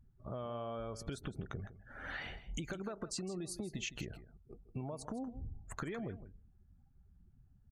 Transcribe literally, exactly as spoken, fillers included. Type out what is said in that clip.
с преступниками. И когда подтянулись ниточки на Москву, в Кремль,